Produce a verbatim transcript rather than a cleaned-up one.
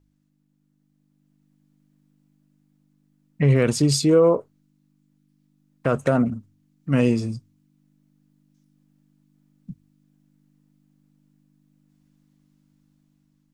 Ejercicio katana, me dices.